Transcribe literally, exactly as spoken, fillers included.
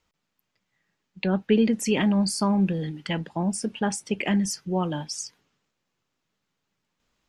Dort bildet sie ein Ensemble mit der Bronzeplastik eines Wallers.